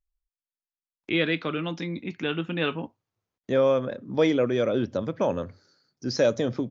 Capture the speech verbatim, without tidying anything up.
Erik, har du någonting ytterligare du funderar på? Ja, vad gillar du att göra utanför planen? Du säger att det är en